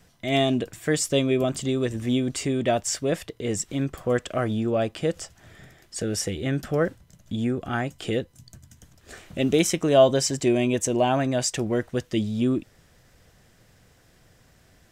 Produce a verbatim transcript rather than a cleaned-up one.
And first thing we want to do with vue two dot swift is import our U I kit. So we'll say import U I kit. And basically all this is doing, it's allowing us to work with the U